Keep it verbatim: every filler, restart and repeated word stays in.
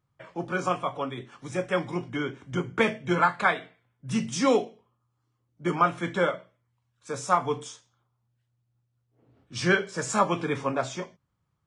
au président Alpha Condé. Vous êtes un groupe de, de bêtes, de racailles, d'idiots, de malfaiteurs. C'est ça votre jeu, c'est ça votre refondation.